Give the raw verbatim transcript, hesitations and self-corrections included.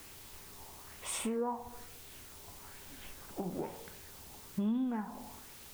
四啊，五，五啊。